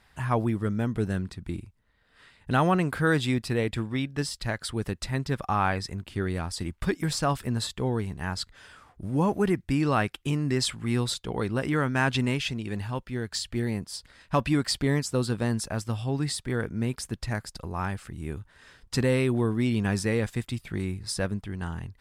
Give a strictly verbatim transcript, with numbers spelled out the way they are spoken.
how we remember them to be. And I want to encourage you today to read this text with attentive eyes and curiosity. Put yourself in the story and ask, what would it be like in this real story? Let your imagination even help your experience, help you experience those events as the Holy Spirit makes the text alive for you. Today we're reading Isaiah fifty-three, seven through nine.